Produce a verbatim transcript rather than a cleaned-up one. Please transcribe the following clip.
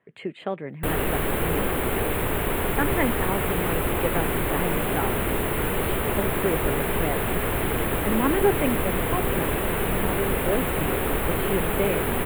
for two children who had left me. Sometimes Allison wanted to give up and die herself. All three of her were kids. And one of the things that helped her was all those voicemails that she had saved.